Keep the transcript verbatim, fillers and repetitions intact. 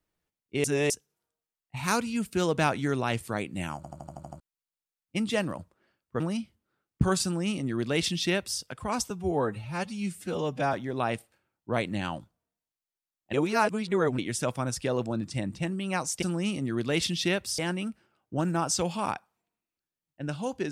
is how do you feel about your life right now? In general, personally, personally, in your relationships, across the board, how do you feel about your life right now? And we always do rate yourself on a scale of one to ten. ten being outstanding in your relationships, standing, one not so hot. And the hope is